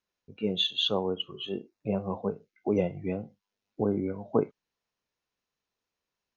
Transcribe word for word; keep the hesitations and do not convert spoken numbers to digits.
便是社会组织联合会演员委员会。